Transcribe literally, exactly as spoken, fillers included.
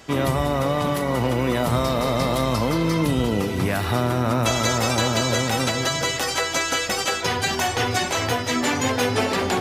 यहाँ हूँ यहाँ हूँ यहाँ।